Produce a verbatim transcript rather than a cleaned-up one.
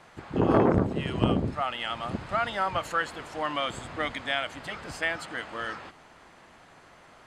overview of pranayama. Pranayama, first and foremost, is broken down. If you take the Sanskrit word